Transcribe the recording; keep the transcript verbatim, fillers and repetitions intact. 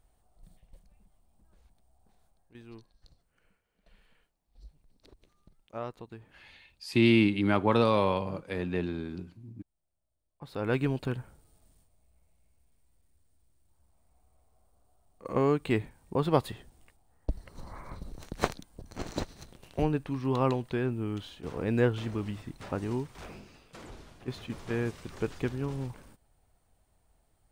Wieso? Ah, attendez. Sí, y me acuerdo el del... Oh, ça a lagué mon tel. Ok, bon c'est parti. On est toujours à l'antenne euh, sur Energy Bobby Radio. Qu'est-ce que tu fais? Peut-être pas de camion?